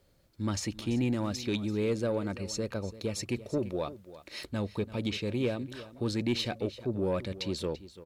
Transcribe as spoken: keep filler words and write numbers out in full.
Masikini na wasiojiweza wanateseka kwa kiasi kikubwa, na ukwepaji sheria huzidisha ukubwa wa tatizo.